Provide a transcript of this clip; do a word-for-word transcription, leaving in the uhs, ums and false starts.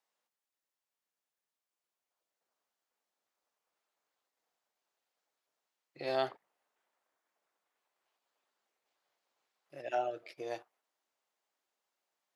Ja. Ja, okay.